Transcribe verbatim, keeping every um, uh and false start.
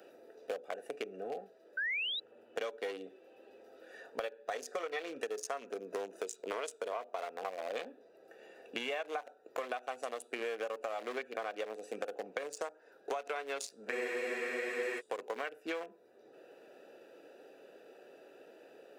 Pero parece que no. Pero ok. Vale, país colonial interesante entonces. No lo esperaba para nada, ¿eh? Lidiar la, con la Hansa nos pide derrotar a Lübeck y ganaríamos la siguiente recompensa. Cuatro años de... por comercio.